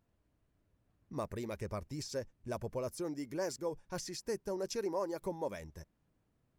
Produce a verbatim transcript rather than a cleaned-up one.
Ma prima che partisse, la popolazione di Glasgow assistette a una cerimonia commovente.